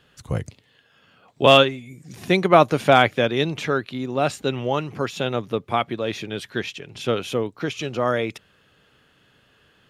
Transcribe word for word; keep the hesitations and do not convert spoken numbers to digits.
It's quick. Well, think about the fact that in Turkey, less than one percent of the population is Christian. So, so Christians are a